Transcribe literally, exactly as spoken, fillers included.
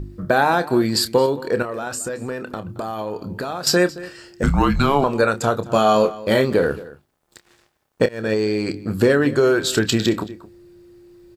Back, we spoke in our last segment about gossip, and right now I'm going to talk about anger and a very good strategic